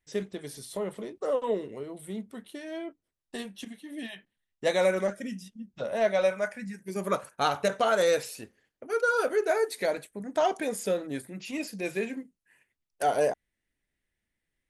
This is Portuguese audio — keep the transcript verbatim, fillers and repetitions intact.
sempre teve esse sonho? Eu falei, não, eu vim porque eu tive que vir. E a galera não acredita. É, a galera não acredita. A pessoa fala, ah, até parece. Eu falei, não, é verdade, cara. Tipo, não tava pensando nisso. Não tinha esse desejo.